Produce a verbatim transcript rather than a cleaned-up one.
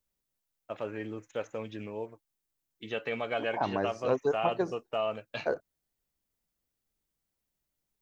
a fazer ilustração de novo. E já tem uma galera que ah, já tá avançada total, né?